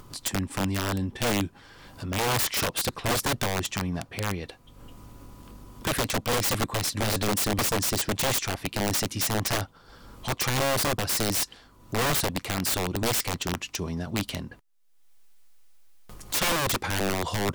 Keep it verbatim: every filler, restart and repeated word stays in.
to and from the island too, and may ask shops to close their doors during that period. Prefectural police have requested residents and businesses reduce traffic in the city centre. Hot trains and buses will also be cancelled or rescheduled during that weekend. China and Japan will hold